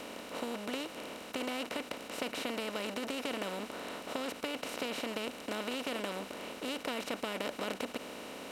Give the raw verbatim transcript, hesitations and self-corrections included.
ഹൂബ്ലി പിനൈഘട്ട് സെക്ഷന്റെ വൈദ്യുതീകരണവും ഹോസ്പേട്ട് സ്റ്റേഷന്റെ നവീകരണവും ഈ കാഴ്ചപ്പാട് വർദ്ധിപ്പിക്കും.